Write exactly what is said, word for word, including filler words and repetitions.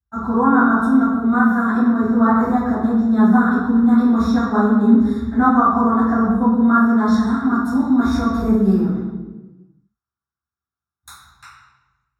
Akorwo na matunda kuma thaa ĩmwe riũa rĩakana nginya thaa ikũmi na ĩmwe cia hwaĩ-inĩ, no gũgakorwo na karũhuho kuma thinacara matu macokererie.